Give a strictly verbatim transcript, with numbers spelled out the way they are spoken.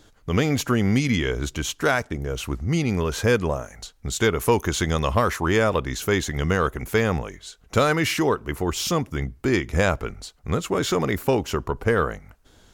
The mainstream media is distracting us with meaningless headlines instead of focusing on the harsh realities facing American families. Time is short before something big happens, and that's why so many folks are preparing.